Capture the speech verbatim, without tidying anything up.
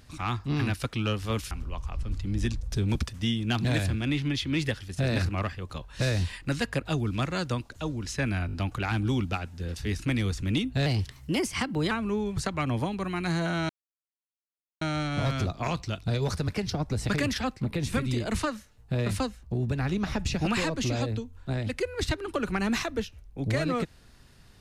ها انا فاك نفهم الواقع فهمتي مازلت مبتدئ نعم نفهم مانيش مانيش داخل في السياسه داخل مع روحي وكا نتذكر اول مره دونك اول سنه دونك العام الاول بعد في ثمانية وثمانين الناس حبوا يعملوا سبعة نوفمبر معناها عطله عطله اي وقت ما كانش عطله صحيح ما كانش عطله ما كانش فهمتي رفض رفض وبن علي ما حبش يحطوا وما حبش يحطوا لكن مش حاب نقول لك معناها ما حبش وكانوا